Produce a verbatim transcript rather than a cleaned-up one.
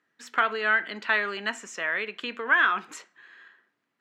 probably aren't entirely necessary to keep around.